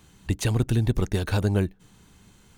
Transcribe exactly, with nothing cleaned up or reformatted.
അടിച്ചമർത്തലിന്റെ പ്രത്യാഘാതങ്ങൾ